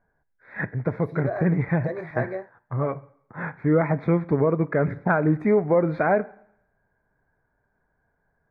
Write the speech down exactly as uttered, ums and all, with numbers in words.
انت في بقى فكرتني. تاني حاجة. اه، في واحد شفته برضو كان على اليوتيوب برضو، مش عارف